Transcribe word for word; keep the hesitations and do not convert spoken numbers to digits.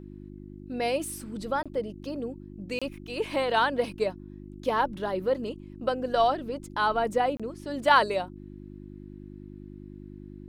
ਮੈਂ ਇਸ ਸੂਝਵਾਨ ਤਰੀਕੇ ਨੂੰ ਦੇਖ ਕੇ ਹੈਰਾਨ ਰਹਿ ਗਿਆ! ਕੈਬ ਡਰਾਈਵਰ ਨੇ ਬੰਗਲੌਰ ਵਿੱਚ ਆਵਾਜਾਈ ਨੂੰ ਸੁਲਝਾ ਲਿਆ!